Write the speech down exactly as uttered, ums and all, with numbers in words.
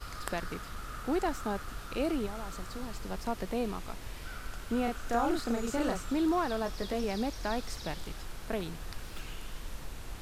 eksperdid, kuidas nad erialaselt suhestuvad saate teemaga. Nii et alustamegi sellest, mil moel olete teie metaeksperdid, Rein?